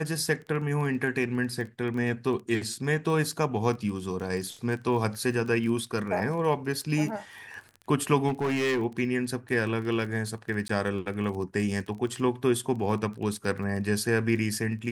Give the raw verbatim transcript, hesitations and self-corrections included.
जिस सेक्टर में हूँ, एंटरटेनमेंट सेक्टर में, तो इसमें तो इसका बहुत यूज हो रहा है। इसमें तो हद से ज्यादा यूज कर रहे हैं। और ऑब्वियसली हाँ। कुछ लोगों को, ये ओपिनियन सबके अलग अलग हैं, सबके विचार अलग अलग होते ही हैं, तो कुछ लोग तो इसको बहुत अपोज कर रहे हैं। जैसे अभी रिसेंटली